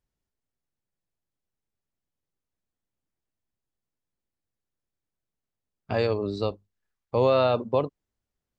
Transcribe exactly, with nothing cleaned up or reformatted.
ايوه بالظبط. هو برضه